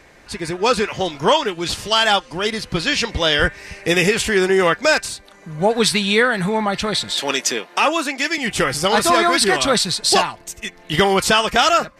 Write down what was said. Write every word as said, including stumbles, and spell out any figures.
Because it wasn't homegrown, it was flat-out greatest position player in the history of the New York Mets. What was the year, and who are my choices? twenty-two. I wasn't giving you choices. I, I thought you always get choices. Sal. Well, you going with Sal Licata? Yep.